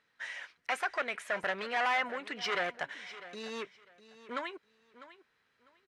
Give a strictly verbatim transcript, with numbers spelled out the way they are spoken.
Essa conexão, pra mim, ela é muito direta. E não importa.